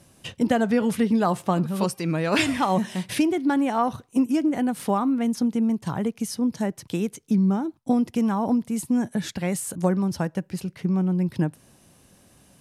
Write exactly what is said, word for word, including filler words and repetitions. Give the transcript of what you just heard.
In deiner beruflichen Laufbahn. Fast immer, ja. Genau. Findet man ja auch in irgendeiner Form, wenn es um die mentale Gesundheit geht, immer. Und genau um diesen Stress wollen wir uns heute ein bisschen kümmern und den Knöpfen